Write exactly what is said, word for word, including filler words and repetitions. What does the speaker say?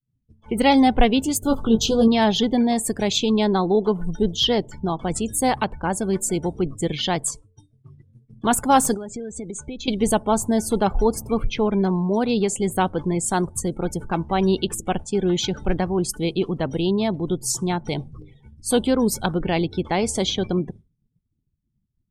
Федеральное правительство включило неожиданное сокращение налогов в бюджет, но оппозиция отказывается его поддержать. Москва согласилась обеспечить безопасное судоходство в Черном море, если западные санкции против компаний, экспортирующих продовольствие и удобрения, будут сняты. Сокирус обыграли Китай со счетом